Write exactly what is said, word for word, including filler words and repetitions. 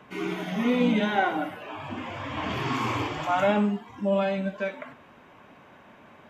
Ini ya kemarin mulai ngecek